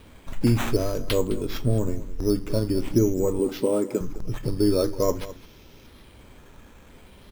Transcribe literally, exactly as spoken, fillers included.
east side probably this morning. Really kind of get a feel of what it looks like, and it's going to be like probably